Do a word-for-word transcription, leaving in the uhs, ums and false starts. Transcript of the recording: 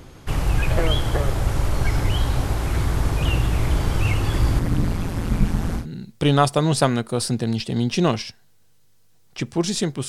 Prin asta nu înseamnă că suntem niște mincinoși, ci pur și simplu